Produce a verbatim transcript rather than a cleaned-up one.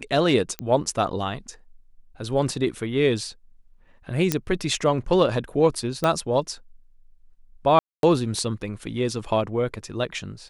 Elliot wants that light, has wanted it for years, and he's a pretty strong pull at headquarters, that's what. Bart owes him something for years of hard work at elections.